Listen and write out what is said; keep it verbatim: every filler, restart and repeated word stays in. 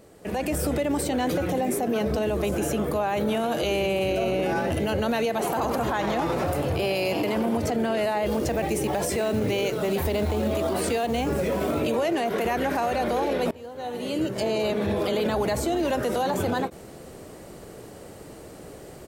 La verdad que es súper emocionante este lanzamiento de los veinticinco años, eh, no, no me había pasado otros años, eh, tenemos muchas novedades, mucha participación de, de diferentes instituciones y bueno, esperarlos ahora todos el veintidós de abril eh, en la inauguración y durante toda la semana.